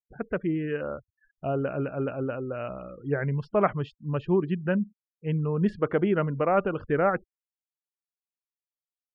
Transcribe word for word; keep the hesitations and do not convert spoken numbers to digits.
حتى في ال ال ال ال ال يعني مصطلح مش مشهور جدا إنه نسبة كبيرة من براءات الاختراع